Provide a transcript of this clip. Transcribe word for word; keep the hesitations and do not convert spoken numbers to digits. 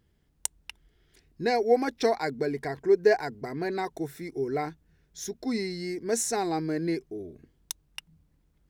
Ne wometsɔ agbeli-kaklo de agba me na Kofi o la, sukuyiyi mesea lãme nɛ o.